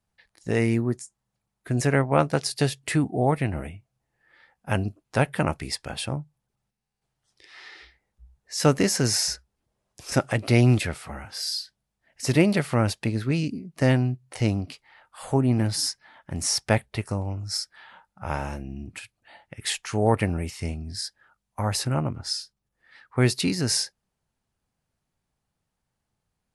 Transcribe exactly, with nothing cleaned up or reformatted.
they would consider, well, that's just too ordinary, and that cannot be special. So this is a danger for us. It's a danger for us because we then think holiness and spectacles and extraordinary things are synonymous. Whereas Jesus